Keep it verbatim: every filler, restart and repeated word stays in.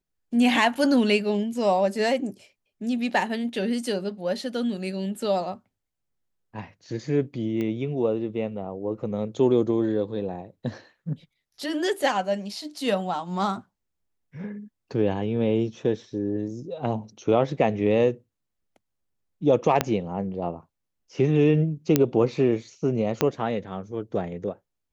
你还不努力工作？我觉得你你比百分之九十九的博士都努力工作了。哎，只是比英国这边的，我可能周六周日会来。真的假的？你是卷王吗？对啊，因为确实啊，主要是感觉要抓紧了，你知道吧？其实这个博士四年说长也长，说短也短。